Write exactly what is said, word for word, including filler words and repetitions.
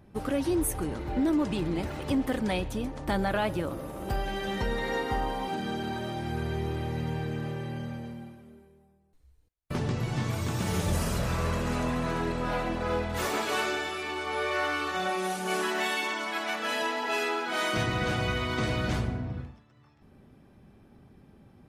Українською на мобільних, в інтернеті та на радіо.